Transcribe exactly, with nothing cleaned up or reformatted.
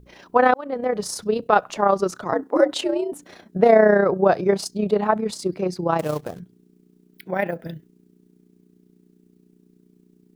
When I went in there to sweep up Charles's cardboard chewings, there what your you did have your suitcase wide open. Wide open.